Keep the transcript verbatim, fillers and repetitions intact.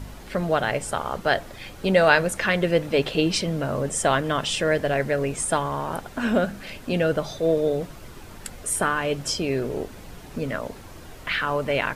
from what I saw. But, you know, I was kind of in vacation mode, so I'm not sure that I really saw, you know, the whole side to, you know, how they actually